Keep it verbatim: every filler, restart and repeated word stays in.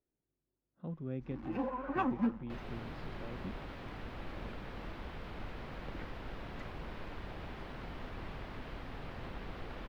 How do I get this big tree to society?